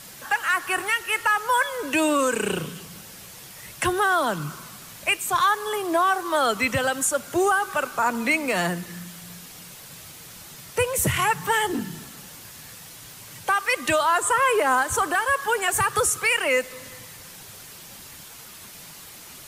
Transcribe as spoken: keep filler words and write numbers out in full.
Dan akhirnya kita mundur. Come on. It's only normal di dalam sebuah pertandingan. Things happen. Tapi doa saya, saudara punya satu spirit.